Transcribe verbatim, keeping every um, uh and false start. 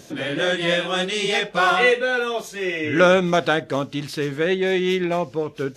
Mais le lièvre n'y est pas. Et balancé. Le matin quand il s'éveille, il emporte